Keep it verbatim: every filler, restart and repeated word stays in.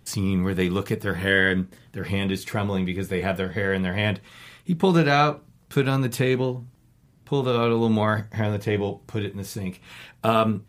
scene where they look at their hair and their hand is trembling because they have their hair in their hand. He pulled it out, put it on the table, pulled out a little more hair on the table, put it in the sink. Um,